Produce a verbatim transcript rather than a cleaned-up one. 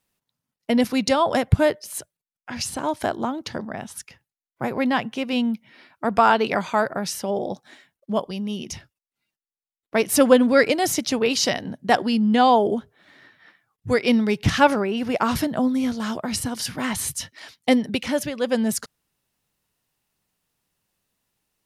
And if we don't, it puts ourselves at long-term risk, right? We're not giving our body, our heart, our soul what we need, right? So when we're in a situation that we know we're in recovery, we often only allow ourselves rest. And because we live in this